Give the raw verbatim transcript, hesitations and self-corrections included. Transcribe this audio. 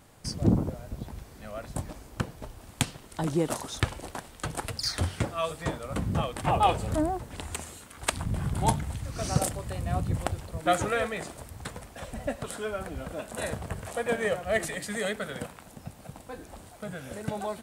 Αγέροχος. Out είναι τώρα. Out. Out. Δεν καταλάβω πότε είναι out και πότε τρώμε. Θα σου λέω εμείς. Θα σου λέω εμείς. πέντε δύο. έξι δύο ή πέντε δύο. πέντε δύο.